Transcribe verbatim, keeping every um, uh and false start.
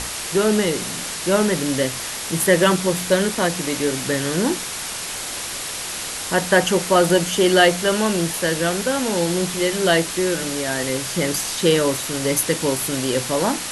görme, görmedim de Instagram postlarını takip ediyorum ben onun. Hatta çok fazla bir şey like'lamam Instagram'da ama onunkileri like'lıyorum yani. Hem şey olsun, destek olsun diye falan.